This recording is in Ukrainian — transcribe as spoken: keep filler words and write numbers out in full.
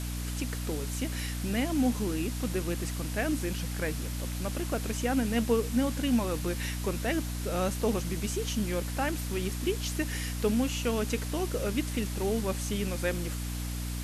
в тіктоці не могли подивитись контент з інших країн. Тобто, наприклад, росіяни не, бо, не отримали би контент з того ж бі бі сі чи Нью-Йорк Таймс в своїй стрічці, тому що TikTok відфільтровував всі іноземні